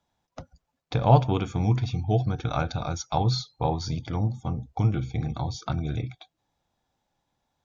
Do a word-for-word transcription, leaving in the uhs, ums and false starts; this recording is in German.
Der Ort wurde vermutlich im Hochmittelalter als Ausbausiedlung von Gundelfingen aus angelegt.